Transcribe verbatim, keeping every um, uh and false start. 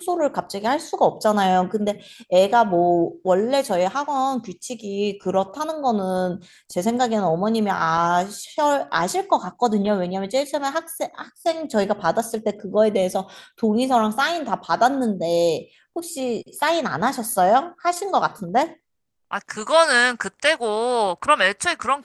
청소를 갑자기 할 수가 없잖아요. 근데 애가 뭐 원래 저희 학원 규칙이 그렇다는 거는 제 생각에는 어머님이 아셔, 아실 것 같거든요. 왜냐하면 제일 처음에 학생, 학생 저희가 받았을 때 그거에 대해서 동의서랑 사인 다 받았는데 혹시 사인 안 하셨어요? 하신 것 같은데? 아, 그거는 그때고, 그럼 애초에 그런